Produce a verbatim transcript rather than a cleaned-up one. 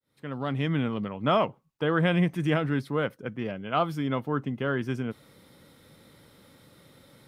It's going to run him into the middle. No, they were handing it to DeAndre Swift at the end. And obviously, you know, fourteen carries isn't a